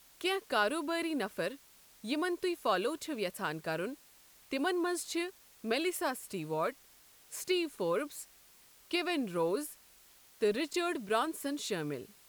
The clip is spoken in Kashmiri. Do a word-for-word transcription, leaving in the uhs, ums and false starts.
کینٛہہ کارٕبٲرۍ نفر یِمن تُہۍ فالو چھِو یژھان کرُن تِمَن منٛز چھِ میلیسا سٹیورٹ، سٹیو فوربس، کیوین روز، تہٕ رچرڈ برانسن شٲمِل۔